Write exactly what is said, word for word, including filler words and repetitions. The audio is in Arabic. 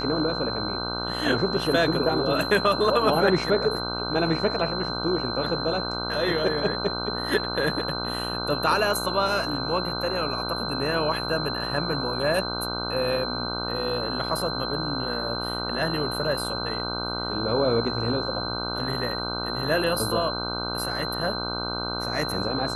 كان اللي واقف ولا كان مين؟ انا ما شفتش الفيلم بتاعنا والله والله ما انا مش فاكر. ما انا مش فاكر عشان ما شفتوش، انت واخد بالك؟ ايوه ايوه ايوه طب تعالى يا اسطى بقى المواجهه الثانيه، واللي اعتقد ان هي واحده من اهم المواجهات اللي حصلت ما بين الاهلي والفرق السعوديه، اللي هو واجهه الهلال. طبعا الهلال الهلال يا اسطى ساعتها ساعتها زي ما